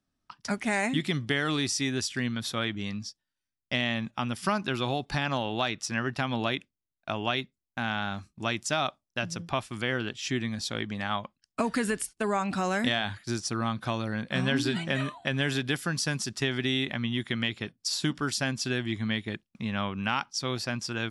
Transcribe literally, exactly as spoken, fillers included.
Okay. You can barely see the stream of soybeans. And on the front, there's a whole panel of lights. And every time a light a light uh, lights up, that's mm-hmm. a puff of air that's shooting a soybean out. Oh, because it's the wrong color? Yeah, because it's the wrong color. And, and oh, there's a and, and there's a different sensitivity. I mean, you can make it super sensitive. You can make it, you know, not so sensitive.